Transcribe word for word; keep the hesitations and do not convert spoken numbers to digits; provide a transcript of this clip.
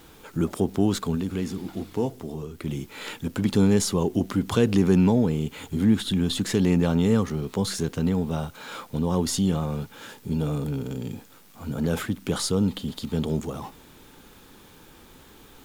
le propose qu'on l'égalise au, au port pour euh, que les, le public tournais soit au plus près de l'événement. Et vu le, le succès de l'année dernière, je pense que cette année, on, va, on aura aussi un, une, un, un afflux de personnes qui, qui viendront voir.